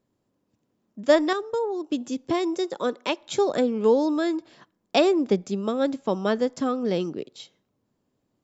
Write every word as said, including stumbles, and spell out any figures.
The number will be dependent on actual enrolment and the demand for mother tongue language